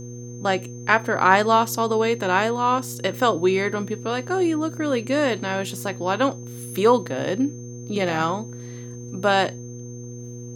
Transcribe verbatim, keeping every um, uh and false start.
like, after I lost all the weight that I lost, it felt weird when people were like, oh, you look really good. And I was just like, well, I don't feel good, you know? But